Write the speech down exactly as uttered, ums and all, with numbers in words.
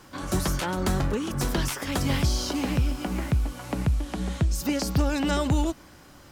Устала быть восходящей звездой наук.